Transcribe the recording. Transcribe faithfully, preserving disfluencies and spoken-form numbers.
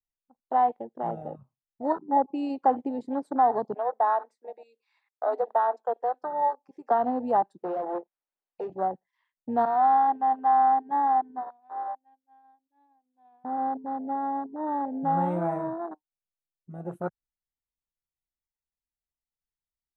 Try कर try कर। हाँ। वो बहुत ही कल्टीवेशन में सुना होगा तूने, वो डांस में भी अ, जब डांस करता है तो वो किसी गाने में भी आ चुके हैं वो एक बार। ना ना ना ना ना ना ना ना ना ना ना नहीं भाई, ना। मैं तो फर्स्ट